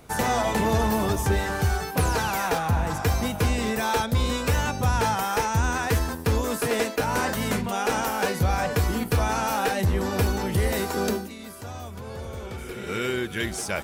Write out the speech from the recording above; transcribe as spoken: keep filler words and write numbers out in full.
Só você faz me tirar minha paz. Você tá demais, vai e faz de um jeito que só você. D J Sete.